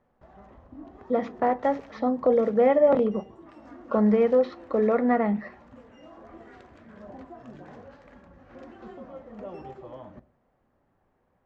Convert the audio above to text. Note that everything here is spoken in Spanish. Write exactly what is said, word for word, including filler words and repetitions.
Las patas son color verde olivo, con dedos color naranja.